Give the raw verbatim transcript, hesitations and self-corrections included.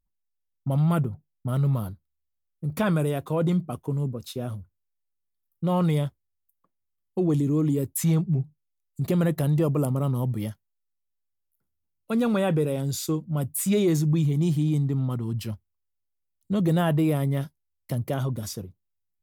ma mmadụ ma anụmanụ. Nke a mere ya ka ọ dị mpako n'ụbọchị ahụ. N'ọnụ ya, o weliri olu ya tie mkpu nke mere ka ndị ọbụla mara na ọ bụ ya. Onye nwe ya bịara ya nso ma tie ya ezigbo ihe n'ihi iyi ndị mmadụ ụjọ. N'oge na-adịghị anya ka nke ahụ gasịrị,